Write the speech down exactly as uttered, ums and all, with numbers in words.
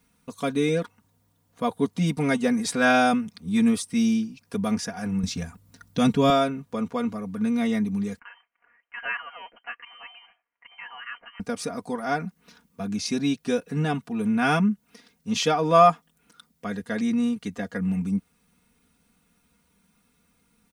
Al-Qadir, Fakulti Pengajian Islam, Universiti Kebangsaan Malaysia. Tuan-tuan, puan-puan, para pendengar yang dimuliakan. Tafsir Al-Quran bagi siri ke enam puluh enam. InsyaAllah pada kali ini kita akan membincang